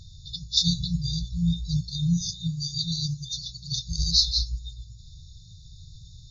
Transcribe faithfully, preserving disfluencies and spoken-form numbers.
Su trabajo continúa con ella en muchos otros países.